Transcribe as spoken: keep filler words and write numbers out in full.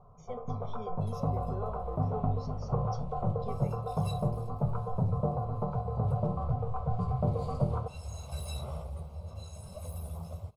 Certifié disque d'or le jour de sa sortie au Québec.